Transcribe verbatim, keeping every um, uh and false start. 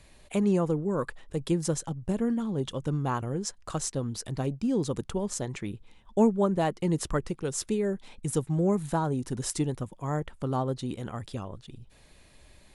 any other work that gives us a better knowledge of the manners, customs, and ideals of the twelfth century, or one that, in its particular sphere, is of more value to the student of art, philology, and archaeology.